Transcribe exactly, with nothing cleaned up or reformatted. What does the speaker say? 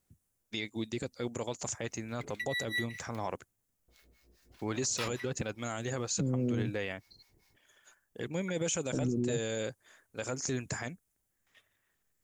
دي ودي كانت اكبر غلطه في حياتي، ان انا طبقت قبل يوم امتحان العربي، ولسه لغايه دلوقتي ندمان عليها، بس الحمد مم. لله يعني. المهم يا باشا، الحمد دخلت لله. دخلت الامتحان.